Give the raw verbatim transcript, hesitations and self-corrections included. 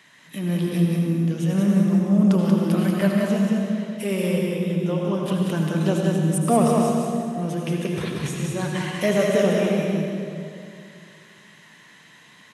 en el, en, yo sé, en el mismo mundo, otra reencarnación, eh, no enfrentando las mismas cosas. No sé qué te parece esa, esa teoría.